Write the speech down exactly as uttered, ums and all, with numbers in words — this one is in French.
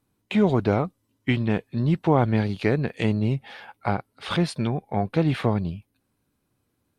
Kuroda, une nippo-américaine, est née à Fresno en Californie.